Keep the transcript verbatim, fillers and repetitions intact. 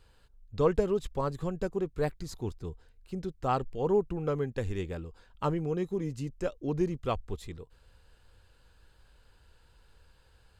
দলটা রোজ পাঁচ ঘন্টা করে প্র্যাকটিস করত, কিন্তু তারপরও টুর্নামেন্টটা হেরে গেল। আমি মনে করি জিতটা ওদেরই প্রাপ্য ছিল।